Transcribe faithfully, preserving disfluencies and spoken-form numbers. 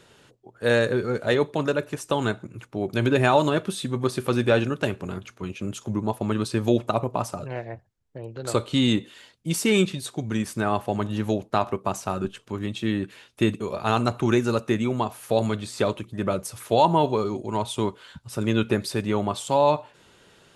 É, eu- aí eu pondero a questão, né? Tipo, na vida real não é possível você fazer viagem no tempo, né? Tipo, a gente não descobriu uma forma de você voltar para o passado. É, ainda Só não. que, e se a gente descobrisse, né, uma forma de voltar para o passado? Tipo, a gente ter, a natureza ela teria uma forma de se autoequilibrar dessa forma? Ou o nosso, nossa linha do tempo seria uma só?